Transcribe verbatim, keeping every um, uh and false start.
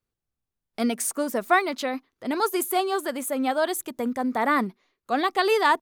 En Exclusive Furniture tenemos diseños de diseñadores que te encantarán, con la calidad